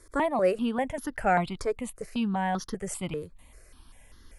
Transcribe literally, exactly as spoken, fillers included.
Finally, he lent us a car to take us the few miles to the city.